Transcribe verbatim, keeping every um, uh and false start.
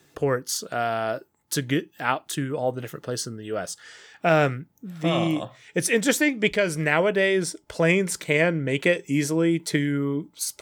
ports uh, to get out to all the different places in the U S. Um, the huh. It's interesting because nowadays planes can make it easily to